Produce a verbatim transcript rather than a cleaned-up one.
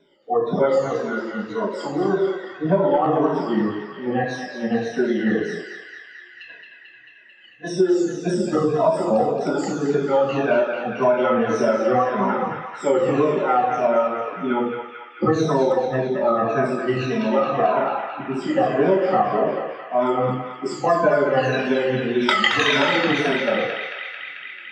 or to less customers control. So we're, we have a lot of work to do in the next in the next thirty years. This is this is really possible. So this is the technology that Drawdown is uh, working on. So if you look at uh, you know personal uh, transportation in the left graph, you can see that rail travel um, is far better than the aviation. ninety percent better.